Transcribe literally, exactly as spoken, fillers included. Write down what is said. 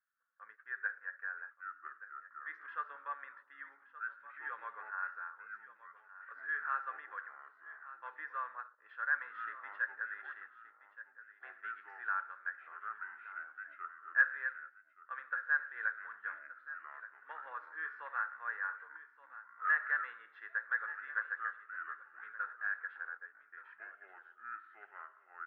amit hirdetnie kellett. Krisztus azonban, mint fiú, hű a maga házához. Az ő háza mi vagyunk. A bizalmat és a reménység dicsekedését mindvégig szilárdan megtartjuk. Ezért, amint a Szentlélek mondja, ma, ha az ő szavát halljátok, ne keményítsétek meg a szíveteket, mint az elkeseredettés.